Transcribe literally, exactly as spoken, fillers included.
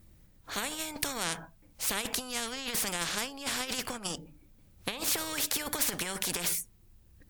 肺炎とは、細菌やウイルスが肺に入り込み、炎症を引き起こす病気です。